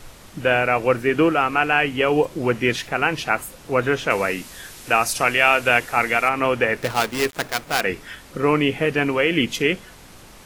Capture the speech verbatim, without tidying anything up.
د راغورځېدو له امله یو اووه دېرش کلن شخص وژل شوی. د استرالیا د کارګرانو د اتحادیې سکرتر رونی هیډن ویلي چې